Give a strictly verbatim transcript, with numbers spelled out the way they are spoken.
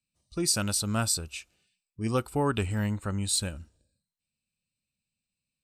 please send us a message. We look forward to hearing from you soon.